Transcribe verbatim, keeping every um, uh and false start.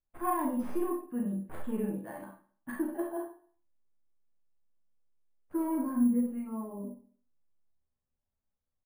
さらにシロップにつけるみたいな。そうなんですよ。